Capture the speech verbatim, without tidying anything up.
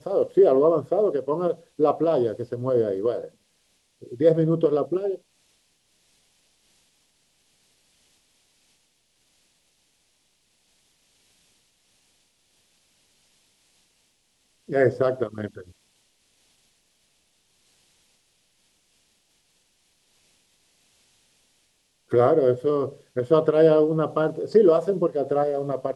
avanzado, sí, algo avanzado, que ponga la playa que se mueve ahí. Bueno, diez minutos la playa. Exactamente. Claro, eso, eso atrae a una parte, sí, lo hacen porque atrae a una parte